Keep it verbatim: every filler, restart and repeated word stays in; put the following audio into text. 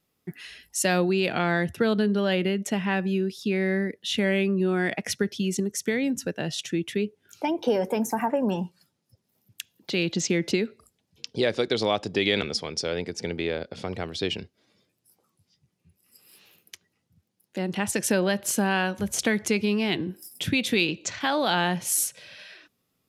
So we are thrilled and delighted to have you here sharing your expertise and experience with us, Chui Chui. Thank you. Thanks for having me. J H is here too. Yeah, I feel like there's a lot to dig in on this one, so I think it's going to be a, a fun conversation. Fantastic. So let's uh, let's start digging in. Chui Chui, tell us